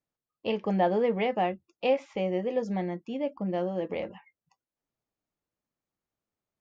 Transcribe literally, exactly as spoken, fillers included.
El Condado de Brevard es sede de los Manatí del Condado de Brevard.